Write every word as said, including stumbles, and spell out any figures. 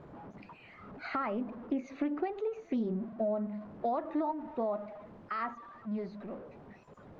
Height is frequently seen on odd-long dot asp newsgrowth.